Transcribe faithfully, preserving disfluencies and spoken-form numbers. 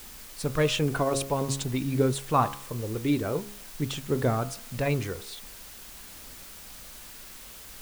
Suppression corresponds to the ego's flight from the libido, which it regards dangerous.